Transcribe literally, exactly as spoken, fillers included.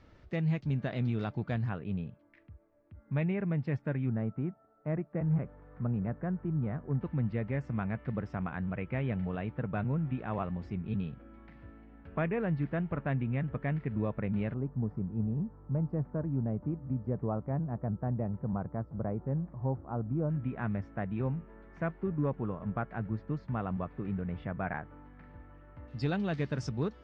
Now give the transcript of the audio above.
Ten Hag minta M U lakukan hal ini. Manajer Manchester United, Erik ten Hag, mengingatkan timnya untuk menjaga semangat kebersamaan mereka yang mulai terbangun di awal musim ini. Pada lanjutan pertandingan pekan kedua Premier League musim ini, Manchester United dijadwalkan akan tandang ke markas Brighton Hove Albion di Amex Stadium, Sabtu dua puluh empat Agustus malam waktu Indonesia Barat. Jelang laga tersebut,